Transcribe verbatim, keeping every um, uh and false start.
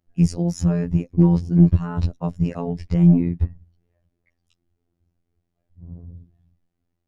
is also the northern part of the old Danube.